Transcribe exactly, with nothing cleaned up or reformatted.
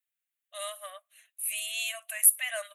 Aham. Vi, eu tô esperando